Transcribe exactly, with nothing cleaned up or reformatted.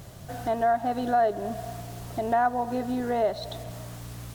and are heavy laden, and I will give you rest.